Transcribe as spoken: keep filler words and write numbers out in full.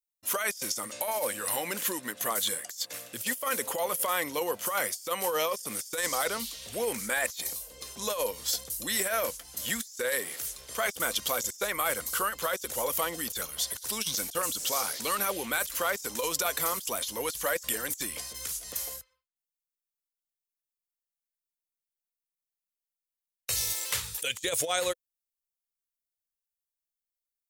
Prices on all your home improvement projects. If you find a qualifying lower price somewhere else on the same item, we'll match it. Lowe's, we help, you save. Price match applies to same item, current price at qualifying retailers. Exclusions and terms apply. Learn how we'll match price at Lowe's.com slash lowest price guarantee. The Jeff Weiler